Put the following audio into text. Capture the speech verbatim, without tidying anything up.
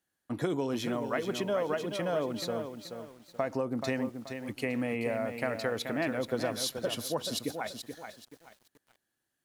on Google is, you know, write what you know, write what you know. And so Pike Logan became a uh, counter-terrorist commando because I was a special forces guy.